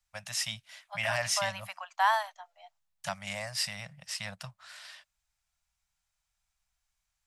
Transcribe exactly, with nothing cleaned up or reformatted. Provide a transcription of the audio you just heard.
Realmente si Otro miras el tipo de cielo, dificultades también. también, sí, es cierto.